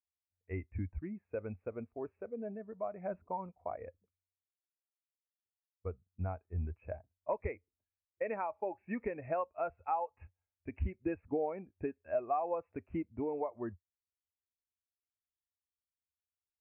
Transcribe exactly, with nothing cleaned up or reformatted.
eight two three, seven seven four seven, and everybody has gone quiet. But not in the chat. Okay. Anyhow, folks, you can help us out to keep this going, to allow us to keep doing what we're doing.